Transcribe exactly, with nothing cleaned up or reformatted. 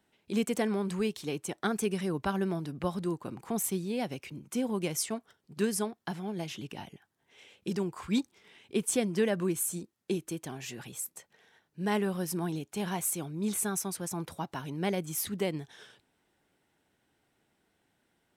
Il était tellement doué qu'il a été intégré au Parlement de Bordeaux comme conseiller avec une dérogation deux ans avant l'âge légal. Et donc oui, Étienne de la Boétie était un juriste. Malheureusement, il est terrassé en mille cinq cent soixante-trois par une maladie soudaine